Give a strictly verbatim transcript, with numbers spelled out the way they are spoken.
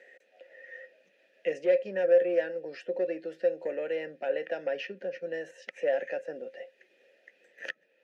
Ez jakina berrian gustuko dituzten koloreen paleta maisutasunez zeharkatzen dute.